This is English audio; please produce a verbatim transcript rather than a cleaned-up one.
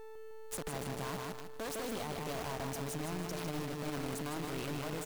Surprising fact, First Lady Abigail Adams was known to hand the family's laundry in what is